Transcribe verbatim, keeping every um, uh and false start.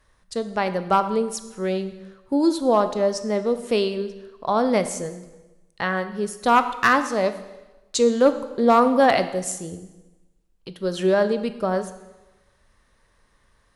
stood by the bubbling spring whose waters never failed or lessened, and he stopped as if to look longer at the scene. It was really because